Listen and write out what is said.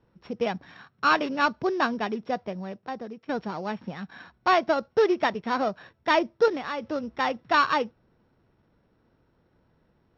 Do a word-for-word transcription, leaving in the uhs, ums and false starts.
七点，阿玲啊，本人甲你接电话，拜托你跳槽我声，拜托对你家己较好，该顿的爱顿，该教爱。